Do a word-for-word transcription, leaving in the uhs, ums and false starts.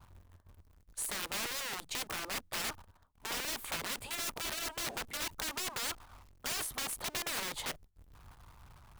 સેવાની નીચી ગુણવત્તા મને ફરીથી આ કુરિયરનો ઉપયોગ કરવામાં અસ્વસ્થ બનાવે છે.